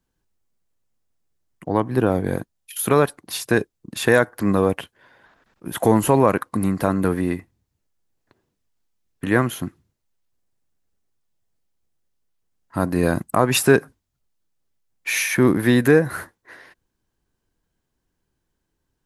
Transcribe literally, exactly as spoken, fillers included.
Olabilir abi ya. Şu sıralar işte şey aklımda var. Konsol var, Nintendo Wii. Biliyor musun? Hadi ya. Abi işte şu Wii'de